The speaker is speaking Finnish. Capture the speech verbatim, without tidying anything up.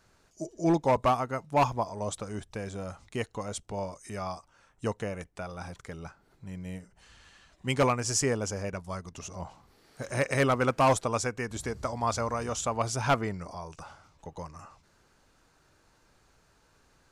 ulkoapäin aika vahva olosta yhteisöä, Kiekko Espoo ja Jokerit tällä hetkellä, niin, niin minkälainen se siellä se heidän vaikutus on? He, heillä on vielä taustalla se tietysti, että oma seura on jossain vaiheessa hävinnyt alta kokonaan.